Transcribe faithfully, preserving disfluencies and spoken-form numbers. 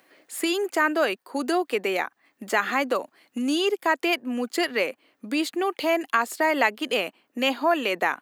ᱥᱤᱧ ᱪᱟᱸᱫᱳᱭ ᱠᱷᱩᱫᱟᱹᱣ ᱠᱮᱫᱮᱭᱟ, ᱡᱟᱦᱟᱸᱭ ᱫᱚ ᱧᱤᱨ ᱠᱟᱛᱮᱫ ᱢᱩᱪᱟᱹᱫ ᱨᱮ ᱵᱤᱥᱱᱩ ᱴᱷᱮᱱ ᱟᱥᱨᱟᱭ ᱞᱟᱹᱜᱤᱫ ᱮ ᱱᱮᱦᱚᱨ ᱞᱮᱫᱟ ᱾